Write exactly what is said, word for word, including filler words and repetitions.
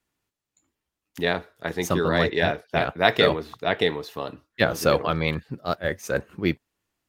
Yeah, I think Something you're right. Like yeah, that, that, yeah. that game so, was that game was fun. Yeah, was so I mean, uh, like I said, we